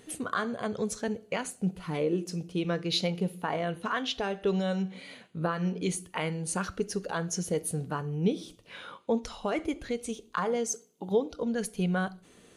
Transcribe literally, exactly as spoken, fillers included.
an an unseren ersten Teil zum Thema Geschenke, Feiern, Veranstaltungen. Wann ist ein Sachbezug anzusetzen, wann nicht? Und heute dreht sich alles rund um das Thema